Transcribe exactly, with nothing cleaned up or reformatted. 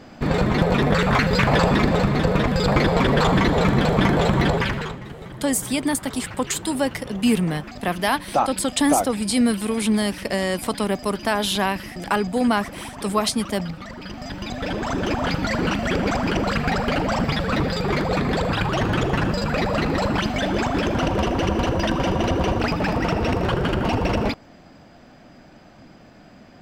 To jest jedna z takich pocztówek Birmy, prawda? Tak, to, co często tak. widzimy w różnych e, fotoreportażach, albumach, to właśnie te...